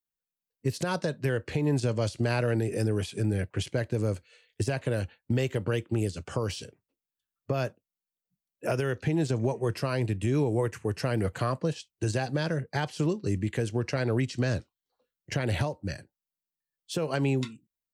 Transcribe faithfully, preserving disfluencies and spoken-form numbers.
it's not that their opinions of us matter in the in the in the perspective of, is that going to make or break me as a person? But are their opinions of what we're trying to do or what we're trying to accomplish? Does that matter? Absolutely, because we're trying to reach men, we're trying to help men. So, I mean,